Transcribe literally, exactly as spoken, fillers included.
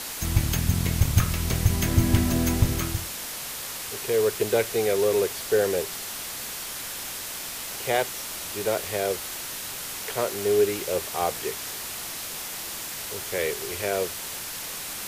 Okay, we're conducting a little experiment. Cats do not have continuity of objects. Okay, we have